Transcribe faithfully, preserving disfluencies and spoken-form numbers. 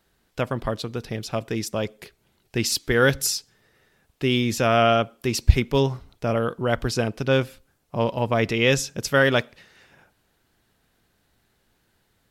different parts of the Thames have these like these spirits, these uh these people that are representative of, of ideas. It's very like